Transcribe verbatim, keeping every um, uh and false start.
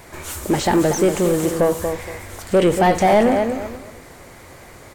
Mashamba zetu ziko very fertile.